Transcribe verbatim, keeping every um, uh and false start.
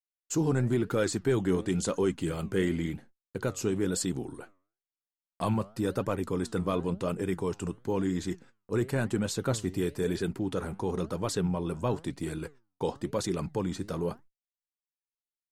Suhonen vilkaisi Peugeotinsa oikeaan peiliin ja katsoi vielä sivulle. Ammatti- ja taparikollisten valvontaan erikoistunut poliisi oli kääntymässä kasvitieteellisen puutarhan kohdalta vasemmalle vauhtitielle kohti Pasilan poliisitaloa,